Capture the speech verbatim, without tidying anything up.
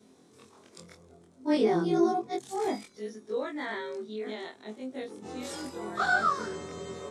Wait, um, need a little bit more. There's a door now here. Yeah, I think there's two doors.